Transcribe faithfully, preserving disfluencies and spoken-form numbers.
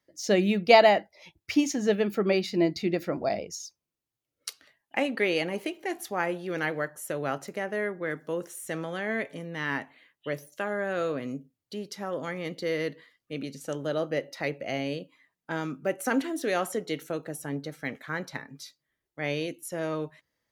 So you get at pieces of information in two different ways. I agree. And I think that's why you and I work so well together. We're both similar in that we're thorough and detail-oriented, maybe just a little bit type A. Um, but sometimes we also did focus on different content, right? So